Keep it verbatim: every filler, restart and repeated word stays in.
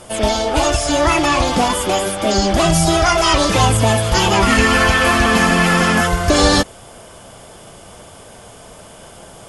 We wish you a Merry Christmas. We wish you a Merry Christmas and a Happy